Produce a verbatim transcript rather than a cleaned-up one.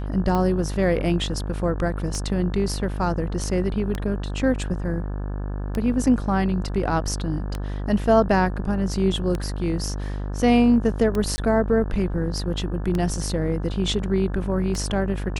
and Dolly was very anxious before breakfast to induce her father to say that he would go to church with her. But he was inclining to be obstinate, and fell back upon his usual excuse, saying that there were Scarborough papers which it would be necessary that he should read before he started for